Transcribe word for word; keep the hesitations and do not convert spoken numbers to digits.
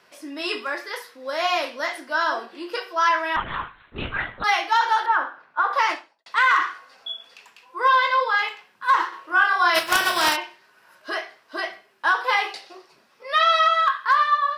It's me versus Swig. Let's go. You can fly around. Wait, go, go, go. Okay. Ah. Run away. Ah. Run away. Run away. Hut, hut. Okay. No. Ah.